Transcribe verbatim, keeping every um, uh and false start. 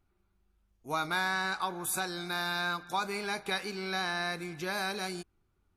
وما أرسلنا قبلك إلا رجالا